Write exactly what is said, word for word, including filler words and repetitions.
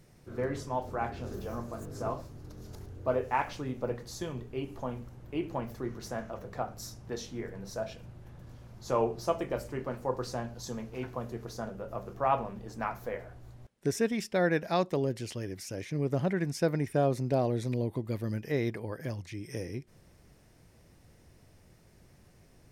a very small fraction of the general fund itself, but it actually, but it consumed eight point three percent of the cuts this year in the session. So something that's three point four percent, assuming eight point three percent of the, of the problem, is not fair. The city started out the legislative session with one hundred seventy thousand dollars in local government aid, or L G A.